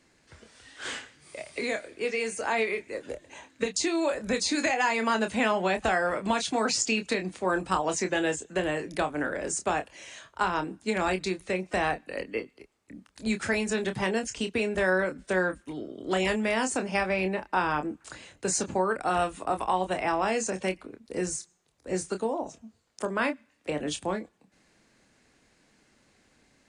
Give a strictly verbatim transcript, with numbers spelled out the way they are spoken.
It is. I the two the two that I am on the panel with are much more steeped in foreign policy than as than a governor is. But um, you know, I do think that it, Ukraine's independence, keeping their their landmass, and having um, the support of of all the allies, I think is is the goal from my vantage point.